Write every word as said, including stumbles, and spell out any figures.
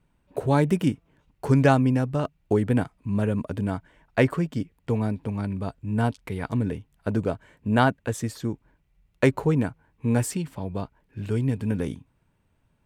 ꯈ꯭ꯋꯥꯏꯗꯒꯤ ꯈꯨꯟꯗꯥꯃꯤꯟꯅꯕ ꯑꯣꯏꯕꯅ ꯃꯔꯝ ꯑꯗꯨꯅ ꯑꯩꯈꯣꯏꯒꯤ ꯇꯣꯉꯥꯟ ꯇꯣꯉꯥꯟꯕ ꯅꯥꯠ ꯀꯌꯥ ꯑꯃ ꯂꯩ ꯑꯗꯨꯒ ꯅꯥꯠ ꯑꯁꯤꯁꯨ ꯑꯩꯈꯣꯏꯅ ꯉꯁꯤ ꯐꯥꯎꯕ ꯂꯣꯏꯅꯗꯨꯅ ꯂꯩ꯫